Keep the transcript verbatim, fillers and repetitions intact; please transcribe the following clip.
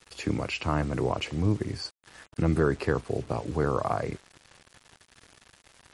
too much time into watching movies, and I'm very careful about where I